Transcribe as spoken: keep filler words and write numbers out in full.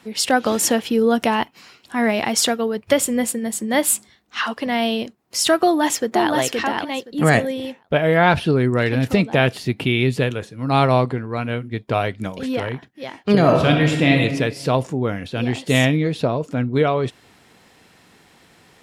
your struggles. So if you look at, all right, I struggle with this and this and this and this, how can I struggle less with that? Less like, with how that, can I easily... Right. But you're absolutely right. And I think that. that's the key is that, listen, we're not all going to run out and get diagnosed, yeah, right? Yeah. So no. It's understanding, it's that self-awareness, understanding yes. yourself. And we always